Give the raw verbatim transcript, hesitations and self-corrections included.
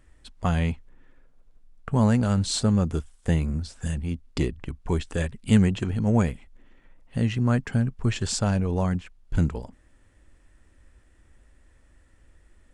by dwelling on some of the things that he did. You push that image of him away, as you might try to push aside a large pendulum.